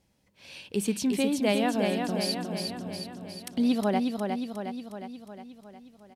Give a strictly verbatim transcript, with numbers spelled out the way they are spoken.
Et c'est Tim Ferriss d'ailleurs, d'ailleurs dans son livre, la livre, la livre, la livre, la livre, la livre, la livre, la livre.